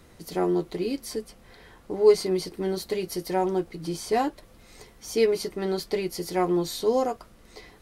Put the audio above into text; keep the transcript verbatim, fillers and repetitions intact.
равно тридцать. восемьдесят минус тридцать равно пятьдесят. семьдесят минус тридцать равно сорок.